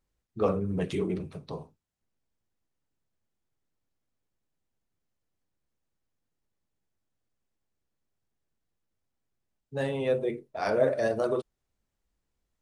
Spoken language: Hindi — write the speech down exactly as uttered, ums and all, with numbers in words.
गवर्नमेंट बची होगी तब तक तो। नहीं ये देख, अगर ऐसा कुछ